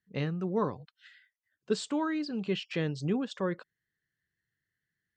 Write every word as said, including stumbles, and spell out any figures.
and the world. The stories in Gishgen's newest story